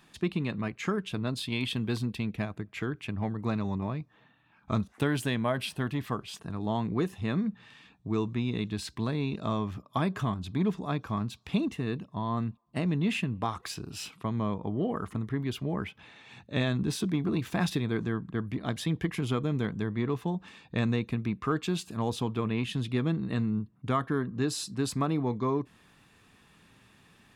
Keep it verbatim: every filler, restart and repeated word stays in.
speaking at my church, Annunciation Byzantine Catholic Church in Homer Glen, Illinois, on Thursday, March thirty-first. And along with him will be a display of icons, beautiful icons, painted on ammunition boxes from a, a war, from the previous wars. And this would be really fascinating. They're, they're, they're, I've seen pictures of them. They're, they're beautiful, and they can be purchased and also donations given. And Doctor, this, this money will go